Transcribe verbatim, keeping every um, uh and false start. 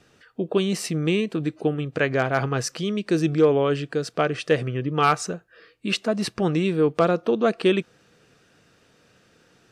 o conhecimento de como empregar armas químicas e biológicas para extermínio de massa está disponível para todo aquele